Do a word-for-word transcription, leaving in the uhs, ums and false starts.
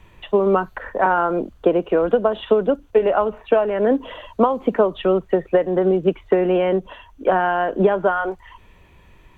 başvurmak um, gerekiyordu. Başvurduk. Böyle Avustralya'nın multicultural seslerinde müzik söyleyen, uh, yazan